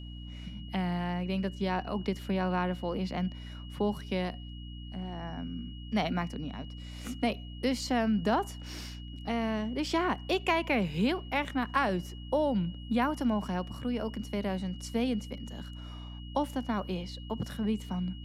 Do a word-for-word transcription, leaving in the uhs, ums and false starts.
Uh, ik denk dat ja, ook dit voor jou waardevol is. En volg je... Um, nee, maakt ook niet uit. Nee, dus um, dat. Uh, dus ja, ik kijk er heel erg naar uit om jou te mogen helpen groeien ook in tweeduizend tweeëntwintig. Of dat nou is op het gebied van